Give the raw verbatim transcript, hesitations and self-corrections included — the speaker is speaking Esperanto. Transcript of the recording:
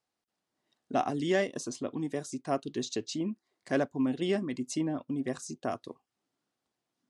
La aliaj estas la Universitato de Szczecin kaj la Pomeria Medicina Universitato.